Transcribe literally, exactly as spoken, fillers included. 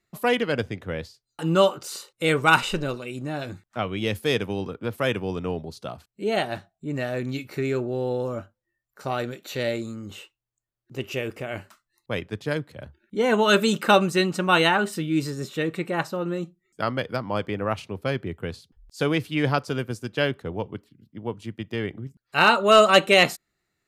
Afraid of anything, Chris? Not irrationally, no. Oh, well, you're afraid of all the, afraid of all the normal stuff. Yeah, you know, nuclear war, climate change, the Joker. Wait, the Joker? Yeah, what if he comes into my house and uses this Joker gas on me? That, may, that might be an irrational phobia, Chris. So if you had to live as the Joker, what would what would you be doing? Ah, uh, well, I guess